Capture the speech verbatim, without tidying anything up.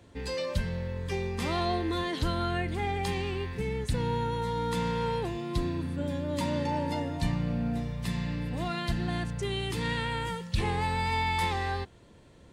All my heartache is over, for I've left it at Cal.